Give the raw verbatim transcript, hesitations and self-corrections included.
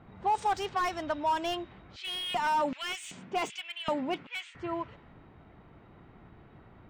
four forty-five in the morning, she uh, was testimony or witness to